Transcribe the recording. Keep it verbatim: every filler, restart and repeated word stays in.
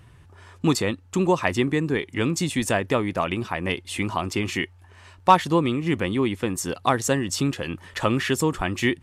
目前，中国海监编队仍继续在钓鱼岛领海内巡航监视。八十多名日本右翼分子二十三日清晨乘十艘船只